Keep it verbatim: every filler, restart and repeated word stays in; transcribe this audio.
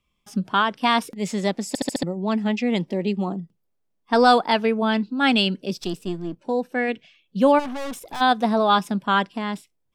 Some podcast. This is episode number one hundred thirty-one. Hello, everyone. My name is J C Lee Pulford, your host of the Hello Awesome podcast.